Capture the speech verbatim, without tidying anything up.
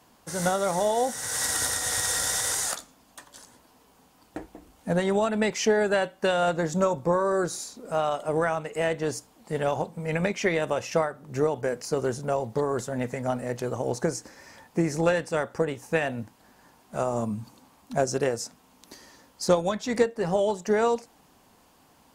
There's another hole. And then you want to make sure that uh, there's no burrs uh, around the edges. You know, you know, make sure you have a sharp drill bit so there's no burrs or anything on the edge of the holes, because these lids are pretty thin um, as it is. So once you get the holes drilled,